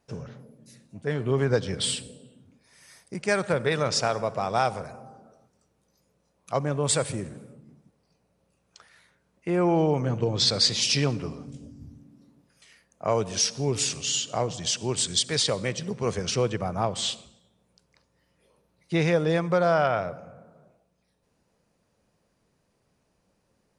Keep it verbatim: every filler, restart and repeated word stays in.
Não tenho dúvida disso. E quero também lançar uma palavra ao Mendonça Filho. Eu, Mendonça, assistindo aos discursos, aos discursos, especialmente do professor de Manaus, que relembra